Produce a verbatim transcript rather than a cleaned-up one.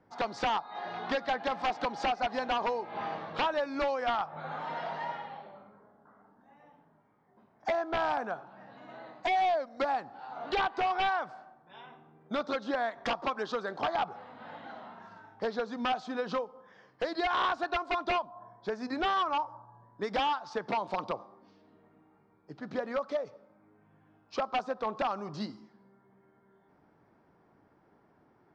Comme ça, que quelqu'un fasse comme ça, ça vient d'en haut. Alléluia. Amen. Amen. Garde ton rêve. Notre Dieu est capable de choses incroyables. Et Jésus marche sur les jours. Et il dit, ah, c'est un fantôme. Jésus dit, non, non. Les gars, c'est pas un fantôme. Et puis Pierre dit, ok. Tu as passé ton temps à nous dire